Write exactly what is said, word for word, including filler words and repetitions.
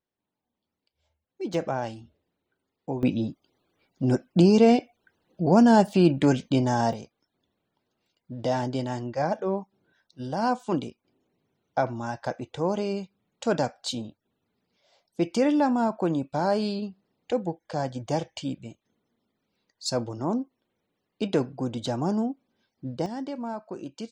Mi jaɓaayi, o wi'i, noɗɗiire wonaa fii dolɗinaare. Daande nangaaɗo laafunde, ammaa kaɓitoore to dabti. Fitirla maako nyipaayi to bukkaaji dartiiɓe. Sabu non, e doggudu jamanu, daande maako e